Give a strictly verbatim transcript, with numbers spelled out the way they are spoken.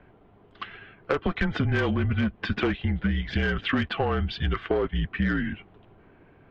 Applicants are now limited to taking the exam three times in a five-year period.